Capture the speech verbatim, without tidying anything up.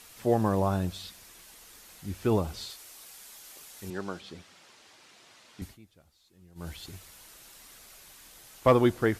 form our lives. You fill us in your mercy. You teach us in your mercy. Father, we pray for